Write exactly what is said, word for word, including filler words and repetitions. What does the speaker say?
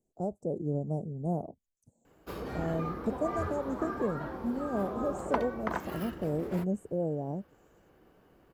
update you and let you know. Um, but then that got me thinking, you know, I have so much to offer in this area.